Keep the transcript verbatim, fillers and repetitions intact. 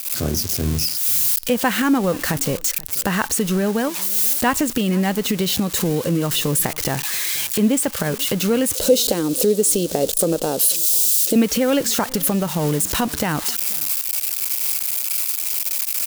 kinds of things. If a hammer won't cut it, perhaps a drill will? That has been another traditional tool in the offshore sector. In this approach, a drill is pushed down through the seabed from above. The material extracted from the hole is pumped out